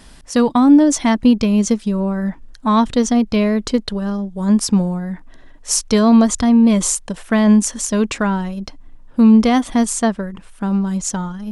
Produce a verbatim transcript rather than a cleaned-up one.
So on those happy days of yore, oft as I dared to dwell once more, still must I miss the friends so tried, whom death has severed from my side.